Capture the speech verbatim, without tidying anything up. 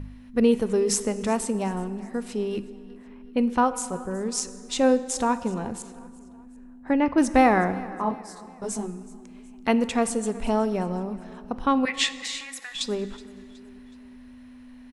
Beneath a loose, thin dressing gown, her feet, in felt slippers, showed stockingless. Her neck was bare, almost to the bosom, and the tresses of pale yellow, upon which she especially